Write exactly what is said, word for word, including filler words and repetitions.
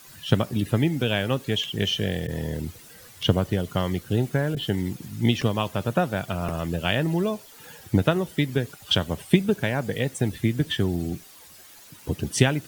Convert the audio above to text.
לפעמים ברעיונות יש, יש, שמעתי על כמה מקרים כאלה, שמישהו אמר תתה, והמראיין מולו נתן לו פידבק. עכשיו, הפידבק היה בעצם פידבק שהוא פוטנציאלית